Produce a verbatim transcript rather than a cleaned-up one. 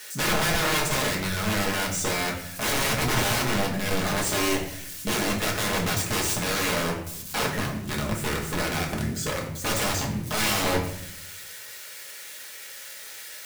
it's not like I was saying, you know, and that's, uh, I think that's what happened, and honestly, you know, you've got kind of a best case scenario outcome, you know, for, for that happening, so, so that's awesome. Uh,